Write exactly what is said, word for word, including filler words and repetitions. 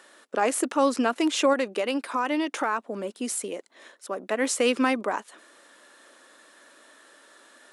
But I suppose nothing short of getting caught in a trap will make you see it, so I'd better save my breath.